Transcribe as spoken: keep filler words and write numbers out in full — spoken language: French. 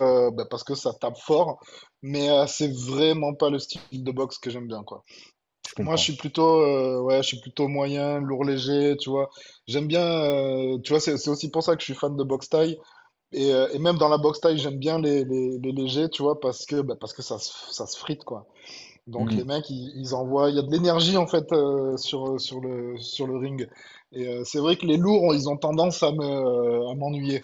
euh, bah, parce que ça tape fort, mais euh, c'est vraiment pas le style de boxe que j'aime bien, quoi. Je Moi, je comprends. suis plutôt, euh, ouais, je suis plutôt moyen, lourd léger, tu vois. J'aime bien, euh, tu vois, c'est c'est aussi pour ça que je suis fan de boxe thaï. Et, euh, et même dans la boxe thaï, j'aime bien les, les, les légers, tu vois, parce que, bah, parce que ça se, ça se frite, quoi. Donc les Mhm. mecs, ils, ils envoient, il y a de l'énergie en fait euh, sur, sur le, sur le ring. Et euh, c'est vrai que les lourds, ils ont tendance à me, à m'ennuyer.